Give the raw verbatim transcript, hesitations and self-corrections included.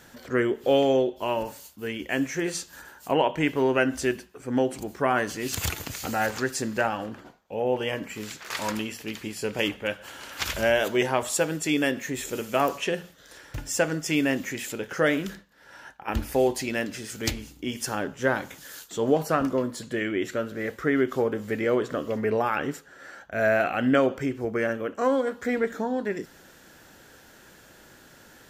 through all of the entries. A lot of people have entered for multiple prizes, and I've written down all the entries on these three pieces of paper. Uh, we have seventeen entries for the voucher, seventeen entries for the crane, and fourteen entries for the E-Type Jag. So what I'm going to do is going to be a pre-recorded video. It's not going to be live. Uh, I know people will be going, oh, it's pre-recorded.